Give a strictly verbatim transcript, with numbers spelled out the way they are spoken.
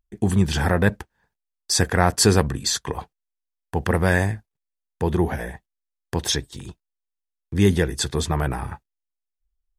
uvnitř hradeb se krátce zablísklo. Poprvé, po druhé, po třetí. Věděli, co to znamená.